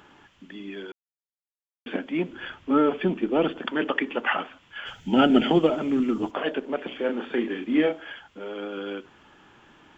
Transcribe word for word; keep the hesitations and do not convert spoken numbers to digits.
بساعتين في انتظار استكمال بقية الأبحاث. مع الملحوظة أن الوقائع تتمثل في أن السيدة هذه